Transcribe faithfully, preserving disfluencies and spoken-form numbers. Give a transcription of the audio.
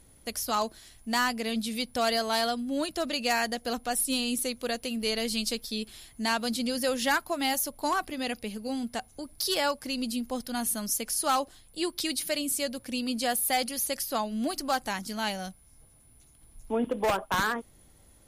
sexual na Grande Vitória. Laila, muito obrigada pela paciência e por atender a gente aqui na Band News. Eu já começo com a primeira pergunta. O que é o crime de importunação sexual e o que o diferencia do crime de assédio sexual? Muito boa tarde, Laila. Muito boa tarde.